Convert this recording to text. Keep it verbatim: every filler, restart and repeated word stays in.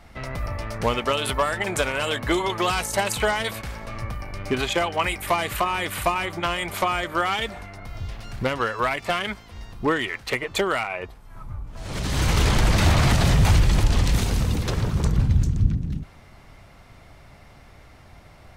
One of the Brothers of Bargains and another Google Glass test drive? Give us a shout, one eight five five, five nine five, RIDE. Remember, at Ride Time, we're your ticket to ride.